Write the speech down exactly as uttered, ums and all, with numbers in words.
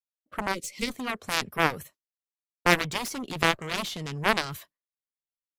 promotes healthier plant growth by reducing evaporation and runoff,